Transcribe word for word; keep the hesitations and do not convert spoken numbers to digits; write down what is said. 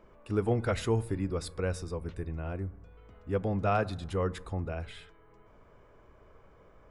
que levou um cachorro ferido às pressas ao veterinário, e a bondade de George Condash.